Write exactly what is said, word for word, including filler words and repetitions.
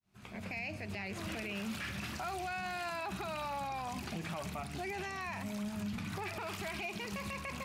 Okay, so Daddy's putting. Oh, whoa! Look how fun. Look at that. Yeah. Wow, right?